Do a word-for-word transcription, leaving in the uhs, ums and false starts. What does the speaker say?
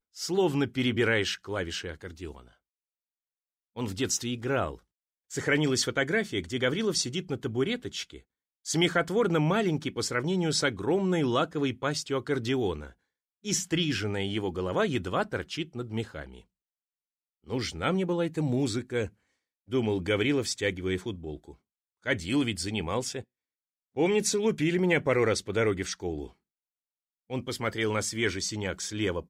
словно перебираешь клавиши аккордеона. Он в детстве играл. Сохранилась фотография, где Гаврилов сидит на табуреточке, смехотворно маленький по сравнению с огромной лаковой пастью аккордеона, и стриженная его голова едва торчит над мехами. «Нужна мне была эта музыка», — думал Гаврилов, стягивая футболку. «Ходил ведь, занимался. Помнится, лупили меня пару раз по дороге в школу». Он посмотрел на свежий синяк слева